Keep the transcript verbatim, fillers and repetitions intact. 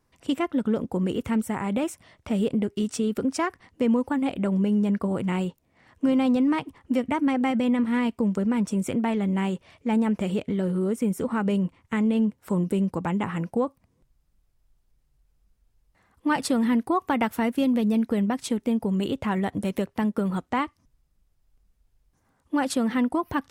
Khi các lực lượng của Mỹ tham gia a đếch thể hiện được ý chí vững chắc về mối quan hệ đồng minh nhân cơ hội này. Người này nhấn mạnh việc đáp máy bay B năm mươi hai cùng với màn trình diễn bay lần này là nhằm thể hiện lời hứa gìn giữ hòa bình, an ninh, phồn vinh của bán đảo Hàn Quốc. Ngoại trưởng Hàn Quốc và đặc phái viên về nhân quyền Bắc Triều Tiên của Mỹ thảo luận về việc tăng cường hợp tác. Ngoại trưởng Hàn Quốc Park